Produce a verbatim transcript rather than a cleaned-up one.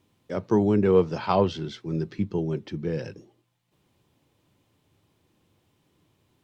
upper window of the houses when the people went to bed.